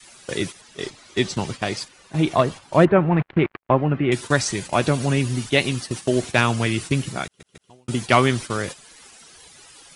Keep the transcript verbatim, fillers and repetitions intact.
but it, it it's not the case. Hey, I, I don't want to kick. I want to be aggressive. I don't want to even be getting to fourth down where you're thinking about kicking. I want to be going for it.